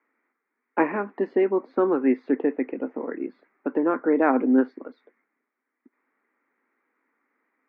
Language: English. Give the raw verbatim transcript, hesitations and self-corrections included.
I have disabled some of these certificate authorities, but they're not grayed out in this list.